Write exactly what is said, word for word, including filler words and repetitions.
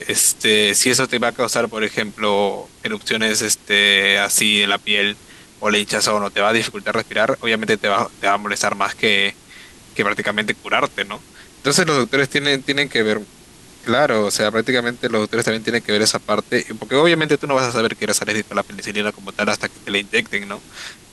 Este, si eso te va a causar, por ejemplo, erupciones este, así en la piel o la hinchazón o te va a dificultar respirar, obviamente te va, te va a molestar más que, que prácticamente curarte, ¿no? Entonces los doctores tienen, tienen que ver, claro, o sea, prácticamente los doctores también tienen que ver esa parte, porque obviamente tú no vas a saber que eres alérgico a la penicilina como tal hasta que te la inyecten, ¿no?